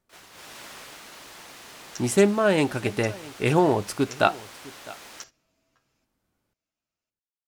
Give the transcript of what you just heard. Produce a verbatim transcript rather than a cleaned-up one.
にせんまんえんかけて絵本を作った。